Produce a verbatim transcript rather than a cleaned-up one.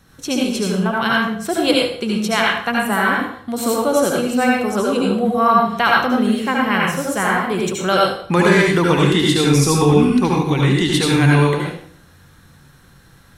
Trên thị trường Long An xuất hiện tình trạng tăng giá, một số cơ sở kinh doanh có dấu hiệu mua gom, tạo tâm lý khan hàng sốt giá để trục lợi. Mới đây, đội quản lý thị trường số bốn thuộc Cục Quản lý Thị trường Hà Nội